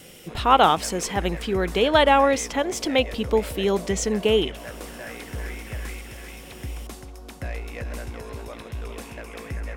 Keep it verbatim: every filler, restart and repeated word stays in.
Potoff says having fewer daylight hours tends to make people feel disengaged.